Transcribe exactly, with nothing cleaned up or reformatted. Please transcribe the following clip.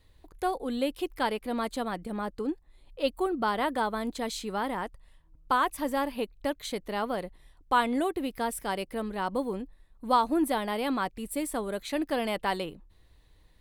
उक्त उल्लेखित कार्यक्रमाच्या माध्यमातून एकूण बारा गावांच्या शिवारात पाच हजार हेक्टर क्षेत्रावर पाणलोट विकास कार्यक्रम राबवून वाहून जाणाऱ्या मातीचे संरक्षण करण्यात आले.